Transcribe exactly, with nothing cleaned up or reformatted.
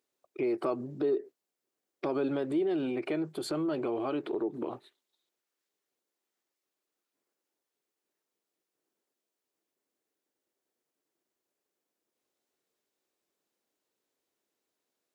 اوكي. طب طب المدينة اللي كانت تسمى جوهرة أوروبا.